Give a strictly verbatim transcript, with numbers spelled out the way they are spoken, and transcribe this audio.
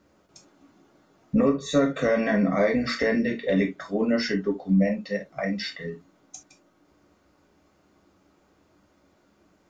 Nutzer können eigenständig elektronische Dokumente einstellen.